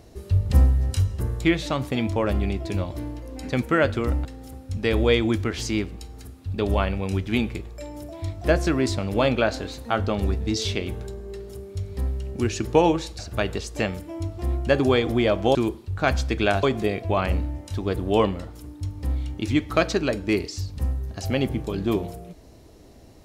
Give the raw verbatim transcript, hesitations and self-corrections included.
Here's something important you need to know. Temperature, the way we perceive the wine when we drink it. That's the reason wine glasses are done with this shape. We're supposed by the stem. That way we avoid to catch the glass, avoid the wine to get warmer. If you catch it like this, as many people do,